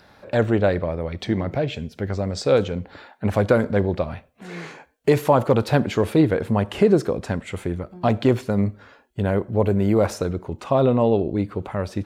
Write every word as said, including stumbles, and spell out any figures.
every day, by the way, to my patients, because I'm a surgeon, and if I don't, they will die. Mm. If I've got a temperature or fever, if my kid has got a temperature or fever, mm. I give them, you know, what in the U S they would call Tylenol, or what we call paracetamol.